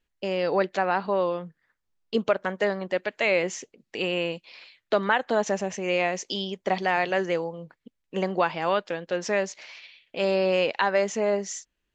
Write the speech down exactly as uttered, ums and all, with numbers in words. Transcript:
eh, o el trabajo importante de un intérprete es eh, tomar todas esas ideas y trasladarlas de un lenguaje a otro. Entonces, eh, a veces